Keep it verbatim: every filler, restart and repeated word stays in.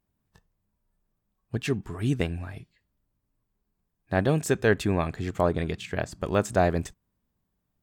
What's your breathing like? Now, don't sit there too long because you're probably going to get stressed, but let's dive into